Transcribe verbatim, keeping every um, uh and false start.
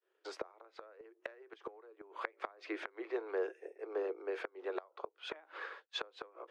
så starter, så er Ebbe Skovdahl jo rent faktisk i familien med, med, med familien Laudrup. Så, ja. så, så